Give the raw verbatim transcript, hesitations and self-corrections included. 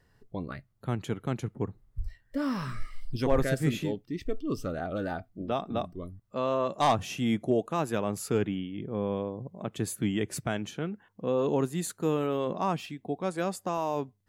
online. Cancer, cancer pur. Da. Jocuri care sunt și... optsprezece plus alea, alea. Da, da. Uh, a, și cu ocazia lansării uh, acestui expansion, uh, ori zis că, a, și cu ocazia asta